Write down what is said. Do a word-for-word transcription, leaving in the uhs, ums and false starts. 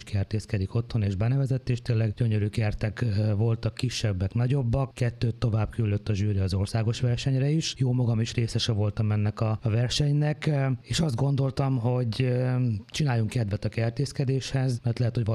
kertészkedik otthon, és benevezett, és tényleg gyönyörű kertek voltak, kisebbek, nagyobbak. Kettőt tovább küldött a zsűri az országos versenyre is. Jó magam is részese voltam ennek a, a versenynek, és azt gondoltam, hogy csináljunk kedvet a kertészkedéshez, mert lehet, hogy